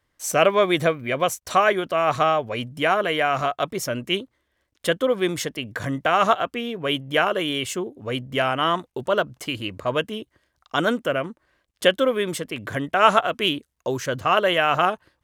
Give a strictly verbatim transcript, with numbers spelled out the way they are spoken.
सर्वविधव्यवस्थायुताः वैद्यालयाः अपि सन्ति, चतुर्विंशतिघण्टाः अपि वैद्यालयेषु वैद्यानाम् उपलब्धिः भवति, अनन्तरं चतुर्विंशतिघण्टाः अपि औषधालयाः